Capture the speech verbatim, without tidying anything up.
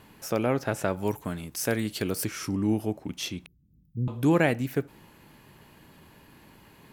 ساله رو تصور کنید سر یک کلاس شلوغ و کوچیک، دو ردیف